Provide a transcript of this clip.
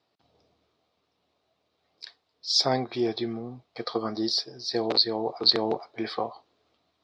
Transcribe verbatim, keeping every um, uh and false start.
cinq via du Mont quatre-vingt-dix, zéro zéro zéro à Belfort